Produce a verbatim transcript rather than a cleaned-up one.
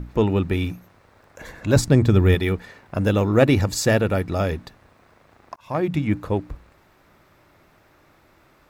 people will be listening to the radio and they'll already have said it out loud. How do you cope?